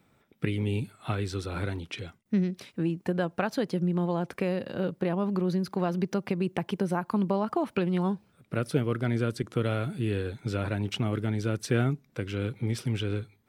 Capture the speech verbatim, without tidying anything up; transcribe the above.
príjmy aj zo zahraničia. Mm-hmm. Vy teda pracujete v mimovládke priamo v Gruzínsku. Vás by to, keby takýto zákon bol, ako ovplyvnilo? Pracujem v organizácii, ktorá je zahraničná organizácia, takže myslím, že